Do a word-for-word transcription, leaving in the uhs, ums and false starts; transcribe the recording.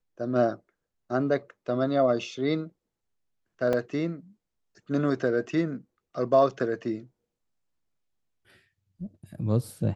تمام. عندك تمانية وعشرين، تلاتين، اتنين وتلاتين، أربعة وتلاتين. بص